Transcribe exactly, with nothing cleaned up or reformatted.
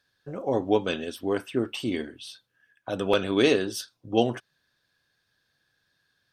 Man or woman is worth your tears, and the one who is won't